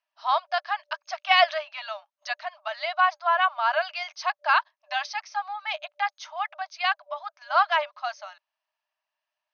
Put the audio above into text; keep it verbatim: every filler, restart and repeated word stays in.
हम तखन अकचकायल रहि गेलहुँ जखन बल्लेबाज द्वारा मारल गेल छक्का दर्शक समूहमे एकटा छोट बचियाक बहुत लग आबि खसल।